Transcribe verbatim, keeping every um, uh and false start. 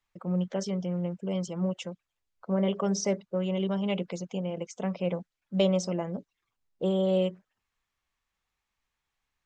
de comunicación tiene una influencia mucho como en el concepto y en el imaginario que se tiene del extranjero venezolano. Eh,